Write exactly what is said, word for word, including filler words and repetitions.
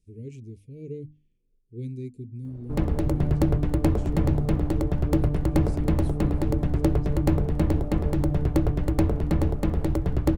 Rajda Fara, when they could no longer